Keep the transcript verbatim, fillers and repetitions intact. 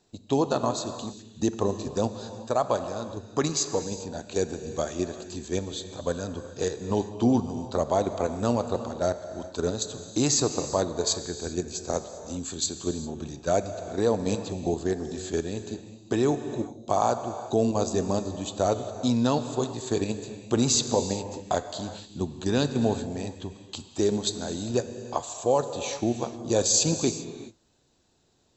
E toda a nossa equipe de prontidão, trabalhando principalmente na queda de barreira que tivemos, trabalhando é, noturno, um trabalho para não atrapalhar o trânsito. Esse é o trabalho da Secretaria de Estado de Infraestrutura e Mobilidade, realmente um governo diferente, preocupado com as demandas do Estado, e não foi diferente, principalmente aqui no grande movimento que temos na ilha, a forte chuva e as cinco equipes